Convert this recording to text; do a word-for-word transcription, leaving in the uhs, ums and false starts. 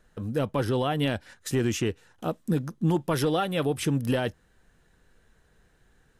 Да, пожелания к следующей. Ну, пожелания, в общем, для